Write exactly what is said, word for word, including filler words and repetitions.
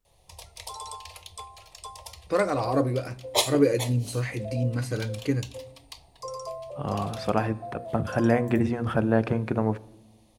اتفرج على عربي بقى، عربي قديم، صلاح الدين مثلا كده. اه صراحة، طب ما نخليها انجليزي ونخليها كان كده.